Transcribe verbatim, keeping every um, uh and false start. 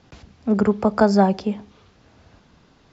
группа казаки